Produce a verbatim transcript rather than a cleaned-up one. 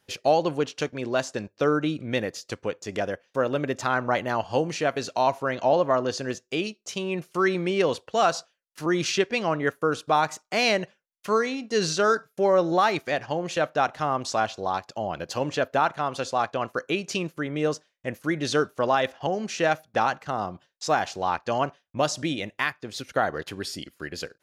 all of which took me less than thirty minutes to put together. For a limited time right now, Home Chef is offering all of our listeners eighteen free meals, plus free shipping on your first box and free dessert for life at homechef.com slash locked on. That's homechef.com slash locked on for eighteen free meals and free dessert for life. Homechef.com slash locked on. Must be an active subscriber to receive free dessert.